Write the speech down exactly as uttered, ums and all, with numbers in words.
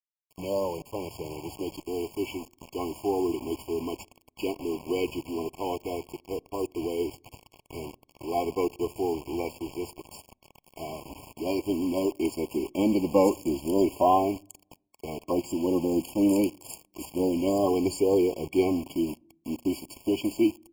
narrow and fast on it. This makes it very efficient going forward. It makes for a much gentler wedge, if you want to call it that, to part the waves and allow the boat to go forward with less resistance. Um, the other thing to note is that the end of the boat is very fine. Uh, it breaks the water very cleanly. It's very narrow in this area, again, to increase its efficiency.